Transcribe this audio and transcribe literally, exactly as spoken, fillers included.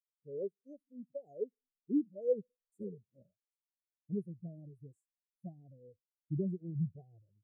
for us if we pray. We pray sinner's prayer. And this is God is this Father who doesn't want to be bothered.